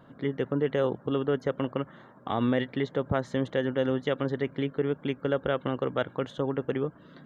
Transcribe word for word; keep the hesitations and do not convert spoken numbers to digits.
list देखो ये उपलब्ध अच्छे आपंकर merit list of first semester जोटा रोचे आप क्लिक करेंगे क्लिक कला आपंकर बारकोड शो गोटे कर